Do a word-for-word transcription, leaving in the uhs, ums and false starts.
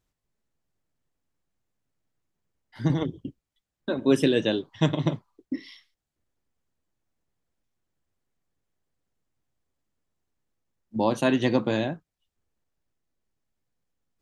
पूछ ले चल। बहुत सारी जगह पे है।